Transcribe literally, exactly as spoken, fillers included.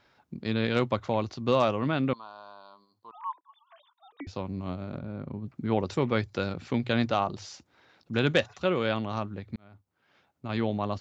i det Europakvalet så började de ändå med och gjorde två byte, funkade inte alls. Så blev det bättre då i andra halvlek med när Jormala